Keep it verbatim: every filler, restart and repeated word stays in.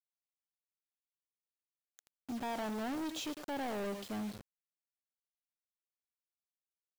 Барановичи караоке.